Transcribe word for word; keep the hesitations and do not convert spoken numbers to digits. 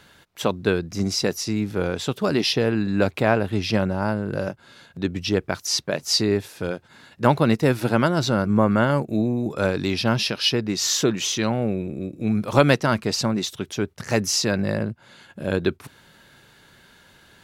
sorte de, d'initiative, euh, surtout à l'échelle locale, régionale, euh, de budget participatif. Euh. Donc, on était vraiment dans un moment où euh, les gens cherchaient des solutions ou, ou remettaient en question des structures traditionnelles euh, de